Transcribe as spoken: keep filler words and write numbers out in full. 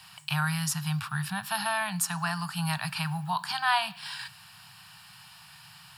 areas of improvement for her. And so we're looking at, okay, well, what can I